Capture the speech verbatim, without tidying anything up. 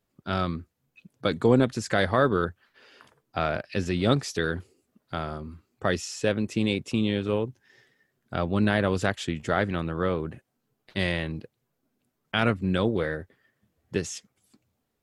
Um, but going up to Sky Harbor uh, as a youngster, um, probably seventeen, eighteen years old, uh, one night I was actually driving on the road, and out of nowhere, this